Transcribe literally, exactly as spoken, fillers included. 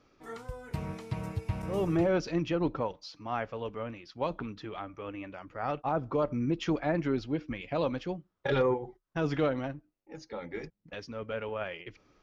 Hello mayors and gentle colts, my fellow bronies. Welcome to I'm Brony and I'm Proud. I've got Mitchell Andrews with me. Hello Mitchell. Hello. How's it going, man? It's going good. There's no better way. If